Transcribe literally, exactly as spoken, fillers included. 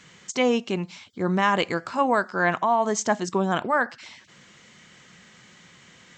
mistake and you're mad at your coworker and all this stuff is going on at work,